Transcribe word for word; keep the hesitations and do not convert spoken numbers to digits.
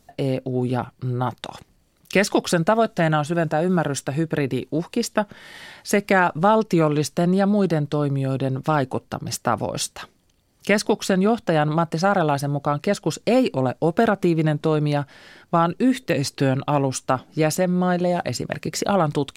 E U ja NATO. Keskuksen tavoitteena on syventää ymmärrystä hybridiuhkista sekä valtiollisten ja muiden toimijoiden vaikuttamistavoista. Keskuksen johtajan Matti Saarelaisen mukaan keskus ei ole operatiivinen toimija, vaan yhteistyön alusta jäsenmaille ja esimerkiksi alan tutkijoille.